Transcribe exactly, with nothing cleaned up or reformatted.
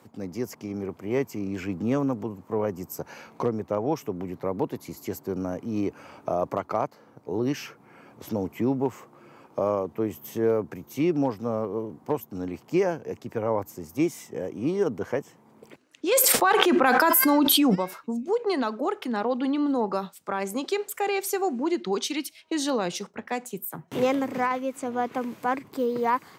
Детские мероприятия ежедневно будут проводиться. Кроме того, что будет работать, естественно, и а, прокат лыж, сноутюбов. А, то есть а, прийти можно просто налегке, экипироваться здесь а, и отдыхать. Есть в парке прокат сноутюбов. В будни на горке народу немного. В праздники, скорее всего, будет очередь из желающих прокатиться. Мне нравится в этом парке. Я